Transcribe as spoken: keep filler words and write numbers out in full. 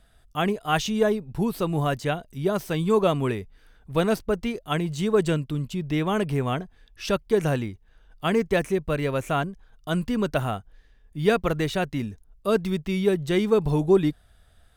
आणि आशियाई भूसमूहाच्या या संयोगामुळे वनस्पती आणि जीवजंतूंची देवाणघेवाण शक्य झाली आणि त्याचे पर्यवसान अंतिमतः या प्रदेशातील अद्वितीय जैवभौगोलिक